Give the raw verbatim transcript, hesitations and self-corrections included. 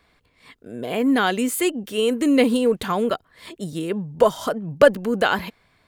میں نالی سے گیند نہیں اٹھاؤں گا۔ یہ بہت بدبودار ہے۔